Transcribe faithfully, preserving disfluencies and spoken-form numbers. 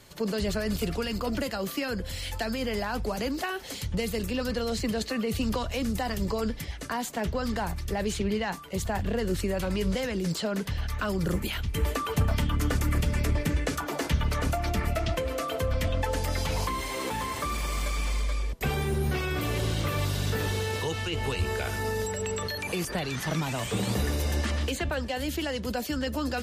Puntos, ya saben, circulen con precaución. También en la A cuarenta, desde el kilómetro doscientos treinta y cinco en Tarancón hasta Cuenca. La visibilidad está reducida también de Belinchón a Honrubia. COPE Cuenca. Estar informado. Y sepan que Adif y la Diputación de Cuenca